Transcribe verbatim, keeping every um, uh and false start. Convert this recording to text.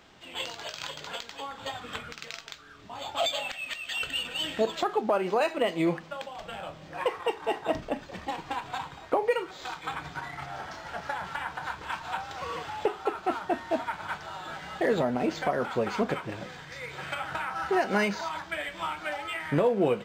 That Chuckle Buddy's laughing at you. Go get him. There's our nice fireplace. Look at that. Isn't that nice? No wood.